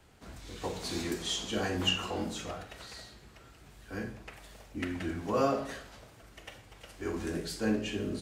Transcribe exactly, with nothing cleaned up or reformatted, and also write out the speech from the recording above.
the property you exchange contracts. Okay? You do work, building extensions,